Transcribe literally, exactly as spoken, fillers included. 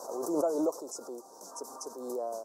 We've been very lucky to be to, to be uh,